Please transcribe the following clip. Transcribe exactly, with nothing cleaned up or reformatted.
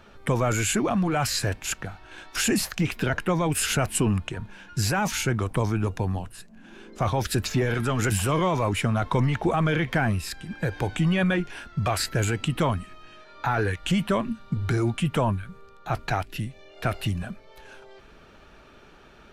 Towarzyszyła mu laseczka. Wszystkich traktował z szacunkiem, zawsze gotowy do pomocy. Fachowcy twierdzą, że wzorował się na komiku amerykańskim epoki niemej Busterze Keatonie. Ale Keaton był Keatonem, a Tati Tatinem.